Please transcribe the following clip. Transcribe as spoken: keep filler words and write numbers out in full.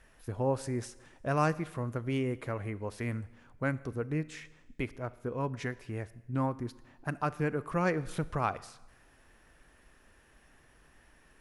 The horses alighted from the vehicle he was in, went to the ditch, picked up the object he had noticed, and uttered a cry of surprise.